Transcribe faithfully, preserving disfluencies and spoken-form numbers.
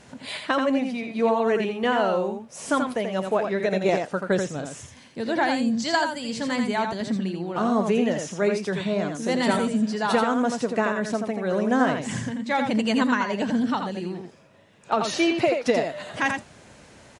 How many of you you already know something of what you're going to get for Christmas? 有多少人你知道自己圣诞节要得什么礼物了 Oh, Venus raised her hand. John, John must have gotten her something really nice. John 肯定给她买了一个很好的礼物 Oh, she picked it.